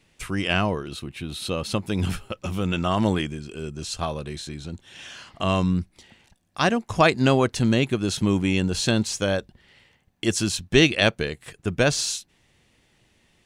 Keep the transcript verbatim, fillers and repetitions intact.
three hours, which is uh, something of, of an anomaly this, uh, this holiday season. Um, I don't quite know what to make of this movie in the sense that it's this big epic. The best